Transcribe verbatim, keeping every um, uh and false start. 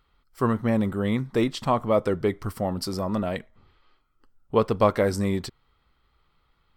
For McMahon and Green, they each talk about their big performances on the night, what the Buckeyes needed to